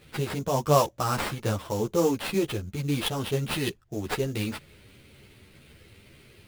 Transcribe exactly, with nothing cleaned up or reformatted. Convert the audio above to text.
最新报告，巴西的猴痘确诊病例上升至五千零